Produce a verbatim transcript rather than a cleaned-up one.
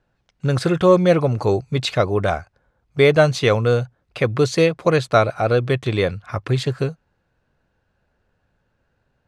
नोंसोरथ' मेरगमखौ मिथिखागौदा, बे दानसेयावनो खेबबोसे फरेष्टार आरो बेटेलियन हाबफैसोखो?